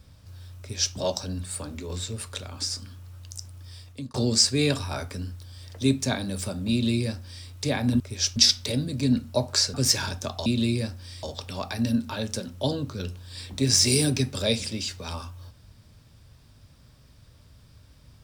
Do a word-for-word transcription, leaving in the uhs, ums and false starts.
Gesprochen von Josef Clausen. In Groß-Wehrhagen lebte eine Familie, die einen stämmigen Ochsen, aber sie hatte auch noch einen alten Onkel, der sehr gebrechlich war